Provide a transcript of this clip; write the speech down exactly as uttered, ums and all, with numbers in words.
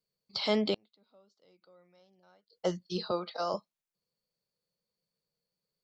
intending to host a gourmet night at the hotel.